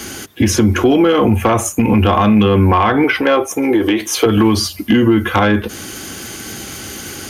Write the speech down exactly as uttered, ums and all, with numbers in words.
Die Symptome umfassten unter anderem Magenschmerzen, Gewichtsverlust, Übelkeit.